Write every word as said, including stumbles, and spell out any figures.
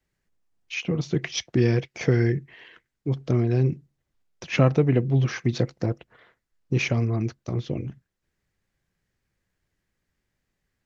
İşte orası da küçük bir yer, köy. Muhtemelen dışarıda bile buluşmayacaklar nişanlandıktan sonra.